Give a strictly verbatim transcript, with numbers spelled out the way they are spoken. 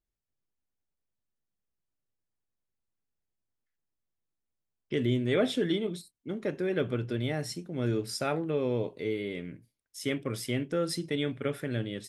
Qué lindo. Igual yo Linux nunca tuve la oportunidad así como de usarlo eh, cien por ciento. Sí tenía un profe en la universidad